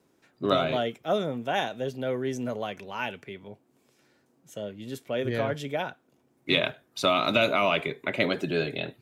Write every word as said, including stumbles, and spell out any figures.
Right. But, like, other than that, there's no reason to, like, lie to people. So you just play the yeah. cards you got. Yeah. So that I like it. I can't wait to do it again.